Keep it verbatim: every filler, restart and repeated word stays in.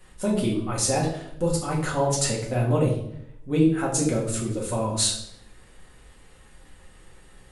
"Thank you," I said, "but I can't take their money." We had to go through the farce.